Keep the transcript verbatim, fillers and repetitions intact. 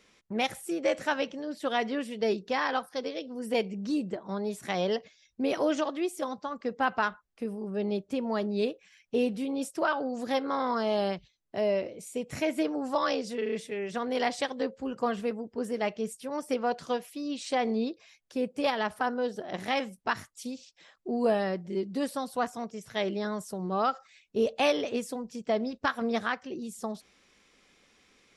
Merci d'être avec nous sur Radio Judaïka. Alors Frédéric, vous êtes guide en Israël, mais aujourd'hui c'est en tant que papa que vous venez témoigner et d'une histoire où vraiment euh, euh, c'est très émouvant et je, je, j'en ai la chair de poule quand je vais vous poser la question. C'est votre fille Shani qui était à la fameuse rave party où euh, deux cent soixante Israéliens sont morts et elle et son petit ami, par miracle, ils sont